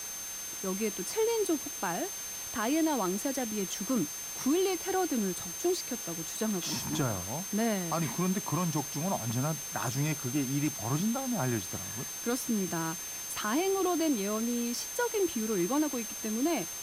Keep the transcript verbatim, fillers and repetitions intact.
여기에 또 챌린저 폭발, 다이애나 왕사자비의 죽음, 구일일 테러 등을 적중시켰다고 주장하고 있습니다. 진짜요? 네. 아니 그런데 그런 적중은 언제나 나중에 그게 일이 벌어진 다음에 알려지더라고요. 그렇습니다. 사행으로 된 예언이 시적인 비유로 일관하고 있기 때문에